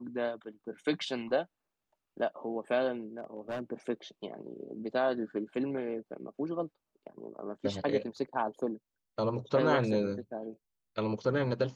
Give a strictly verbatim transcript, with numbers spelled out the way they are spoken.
ده بالبرفكشن ده. لا هو فعلا لا هو فعلا بيرفكشن، يعني بتاع اللي في الفيلم ما فيهوش غلطه، يعني ما فيش ده حاجه حقيقة. تمسكها على الفيلم، انا اي مقتنع وحشه ان تمسكها عليه. انا مقتنع ان ده